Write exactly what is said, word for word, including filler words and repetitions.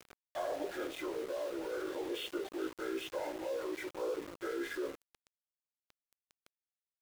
Applicants are evaluated holistically based on large recommendation.